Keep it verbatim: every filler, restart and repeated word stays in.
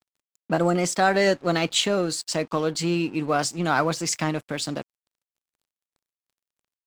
But when I started, when I chose psychology, it was, you know, I was this kind of person that